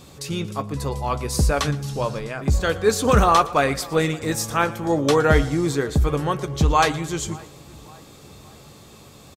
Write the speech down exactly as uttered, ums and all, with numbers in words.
up until August seventh, twelve A M They start this one off by explaining it's time to reward our users. For the month of July, users who